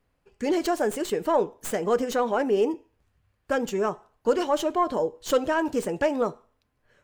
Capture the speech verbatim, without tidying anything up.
捲起咗陣小旋風，成個跳上海面。跟住啊，嗰啲海水波濤瞬間結成冰咯。